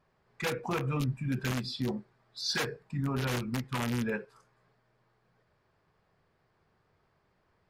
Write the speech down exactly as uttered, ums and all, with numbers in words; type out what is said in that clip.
Quelle preuve donnes-tu de ta mission? Sept, qui nous ajoutons une lettre.